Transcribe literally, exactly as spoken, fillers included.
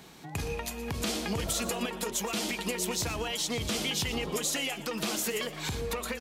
Mój przydomek to człapik, nie słyszałeś? Nie dziwię się, nie błyszczy jak Don Wasyl. Trochę